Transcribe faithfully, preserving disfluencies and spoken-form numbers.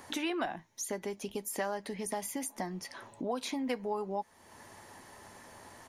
"Dreamer," said the ticket seller to his assistant, watching the boy walk.